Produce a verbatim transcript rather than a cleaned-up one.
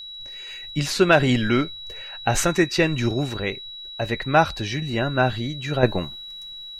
Il se marie le à Saint-Étienne-du-Rouvray avec Marthe Julien Marie Duragon.